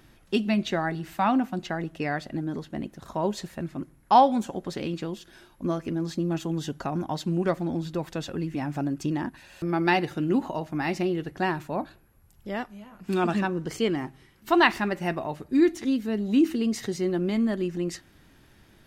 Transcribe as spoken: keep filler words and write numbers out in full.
Ik ben Charlie, founder van Charlie Cares en inmiddels ben ik de grootste fan van al onze Oppos Angels, omdat ik inmiddels niet meer zonder ze kan, als moeder van onze dochters Olivia en Valentina. Maar meiden, genoeg over mij. Zijn jullie er klaar voor? Ja. ja. Nou, dan gaan we beginnen. Vandaag gaan we het hebben over uurtrieven, lievelingsgezinnen, minder lievelings...